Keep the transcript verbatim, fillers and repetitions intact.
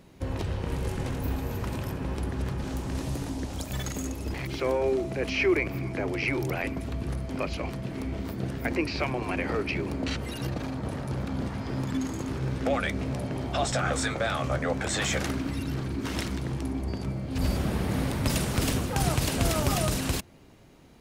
So, that shooting, that was you, right? Thought so. I think someone might have heard you. Warning. Hostiles inbound on your position.